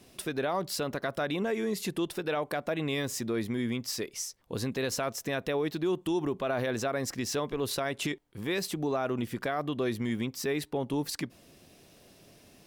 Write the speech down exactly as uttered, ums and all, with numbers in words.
Federal de Santa Catarina e o Instituto Federal Catarinense dois mil e vinte e seis. Os interessados têm até oito de outubro para realizar a inscrição pelo site vestibular unificado dois mil e vinte e seis ponto u f s c